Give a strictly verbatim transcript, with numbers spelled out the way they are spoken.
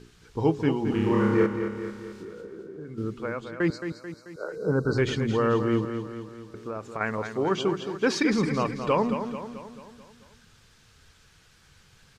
But hopefully we'll be into the playoffs in a position where we get to that final four. So this season's not done.